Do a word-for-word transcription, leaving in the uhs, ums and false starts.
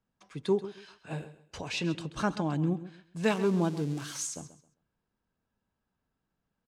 plutôt euh, pour acheter notre printemps à nous, vers le mois de mars.